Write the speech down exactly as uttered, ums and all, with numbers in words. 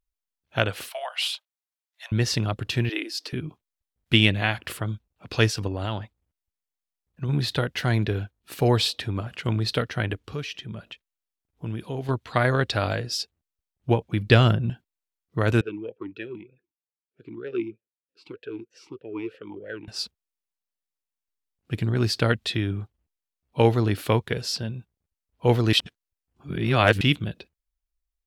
out of force and missing opportunities to be and act from a place of allowing. And when we start trying to force too much, when we start trying to push too much, when we over-prioritize what we've done rather than what we're doing, we can really start to slip away from awareness. We can really start to overly focus and overly, you know, achievement.